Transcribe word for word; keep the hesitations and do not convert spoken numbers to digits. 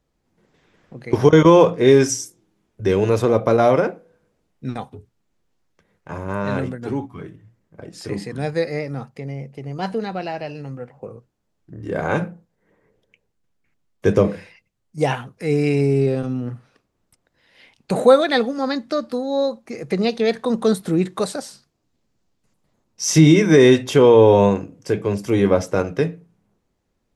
Ok. ¿Tu juego es de una sola palabra? No, el Ah, hay nombre no. truco ahí. Hay Sí, sí, truco. no es de. Eh, no, tiene, tiene más de una palabra el nombre del juego. Ya, te toca. Ya. eh, ¿Tu juego en algún momento tuvo que- tenía que ver con construir cosas? Sí, de hecho, se construye bastante.